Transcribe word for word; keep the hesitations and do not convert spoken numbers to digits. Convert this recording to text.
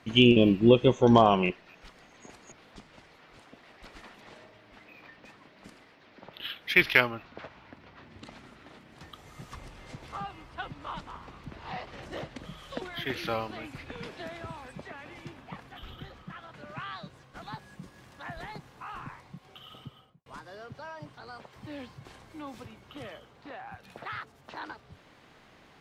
Again, looking for mommy. She's coming. Come to mama. She saw me. There's nobody there, Dad. Stop, Thomas.